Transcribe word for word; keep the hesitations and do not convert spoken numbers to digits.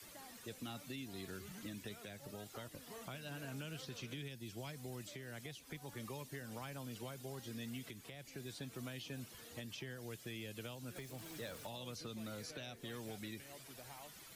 if not the leader, in Take Back the Bold Carpet. I, I've noticed that you do have these whiteboards here. I guess people can go up here and write on these whiteboards, and then you can capture this information and share it with the uh, development people? Yeah, all of us on the staff here will be